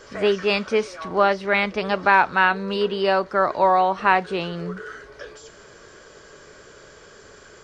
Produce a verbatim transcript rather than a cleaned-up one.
The dentist was ranting about my mediocre oral hygiene.